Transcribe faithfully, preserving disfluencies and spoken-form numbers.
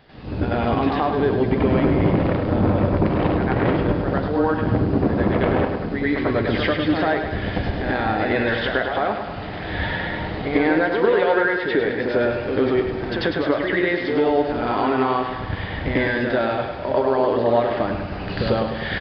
Uh, on top of it, we'll be going uh, application press board that we got free from a construction site uh, in their scrap pile. And that's really all there is to it. It's a, it, was, it took us about three days to build, uh, on and off, and uh, overall it was a lot of fun. So.